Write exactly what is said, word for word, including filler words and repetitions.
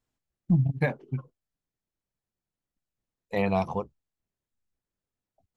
ในอนาคต